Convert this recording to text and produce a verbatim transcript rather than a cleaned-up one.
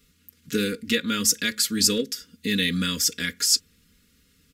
the getMouseX result in a MouseX